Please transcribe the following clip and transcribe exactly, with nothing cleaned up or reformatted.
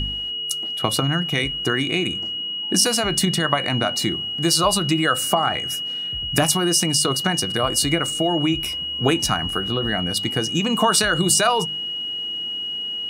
twelve seven hundred K, thirty eighty. This does have a two terabyte M dot two. This is also D D R five. That's why this thing is so expensive. So you get a four week wait time for delivery on this, because even Corsair, who sells